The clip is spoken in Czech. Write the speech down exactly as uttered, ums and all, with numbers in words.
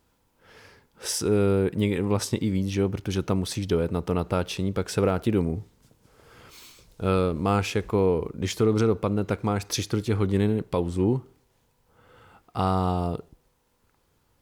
S, e, vlastně i víc, že jo, protože tam musíš dojet na to natáčení, pak se vrátit domů. E, máš jako, když to dobře dopadne, tak máš tři čtvrtě hodiny pauzu a